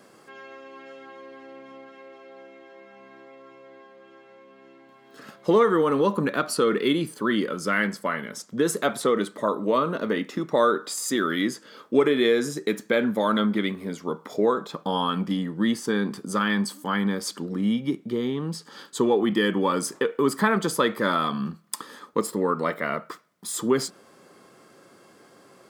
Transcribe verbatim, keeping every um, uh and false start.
Hello everyone and welcome to episode eighty-three of Zion's Finest. This episode is part one of a two-part series. What it is, it's Ben Varnum giving his report on the recent Zion's Finest League games. So what we did was, it, it was kind of just like, um, what's the word, like a Swiss